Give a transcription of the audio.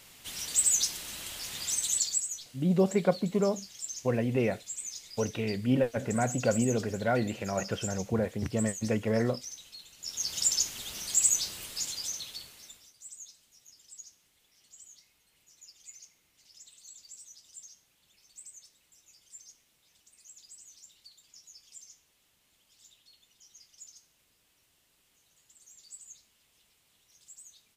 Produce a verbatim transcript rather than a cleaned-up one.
Vi doce capítulos por la idea, porque vi la temática, vi de lo que se trataba y dije, no, esto es una locura, definitivamente hay que verlo.